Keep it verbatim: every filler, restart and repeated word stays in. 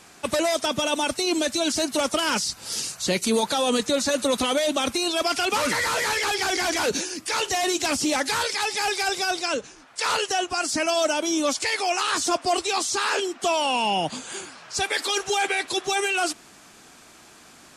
La pelota para Martín, metió el centro atrás. Se equivocaba, metió el centro otra vez. Martín remata el gol. ¡Gol, gol, gol, gol, gol, gol! ¡Gol de Eric García! ¡Gol, gol, gol, gol, gol, gol! ¡Gol del Barcelona, amigos! ¡Qué golazo, por Dios santo! Se me conmueve, conmueven las...